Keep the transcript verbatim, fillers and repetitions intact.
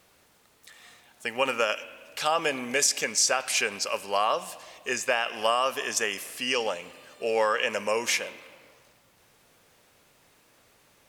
I think one of the common misconceptions of love is that love is a feeling or an emotion.